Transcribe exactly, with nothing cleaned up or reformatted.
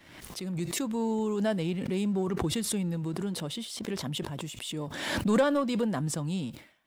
지금 유튜브나 레인보우를 보실 수 있는 분들은 저 씨씨티비를 잠시 봐주십시오. 노란 옷 입은 남성이